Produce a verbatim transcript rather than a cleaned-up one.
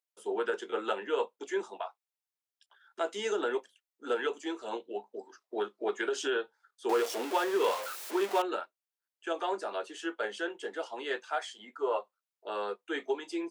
所谓的这个冷热不均衡吧。那第一个冷热冷热不均衡，我我我我觉得是所谓宏观热、微观冷。就像刚刚讲的，其实本身整车行业它是一个呃对国民经